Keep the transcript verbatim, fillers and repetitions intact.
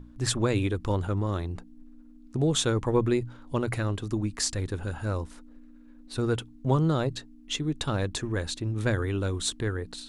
This weighed upon her mind, the more so probably on account of the weak state of her health, so that one night she retired to rest in very low spirits.